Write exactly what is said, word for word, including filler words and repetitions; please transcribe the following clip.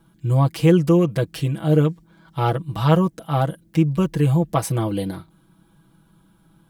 ᱱᱚᱣᱟ ᱠᱷᱮᱞ ᱫᱚ ᱫᱚᱠᱠᱷᱤᱱ ᱟᱨᱚᱵ ᱟᱨ ᱵᱷᱟᱨᱚᱛ ᱟᱨ ᱛᱤᱵᱵᱚᱛ ᱨᱮᱦᱚᱸ ᱯᱟᱥᱱᱟᱣ ᱞᱮᱱᱟ ᱾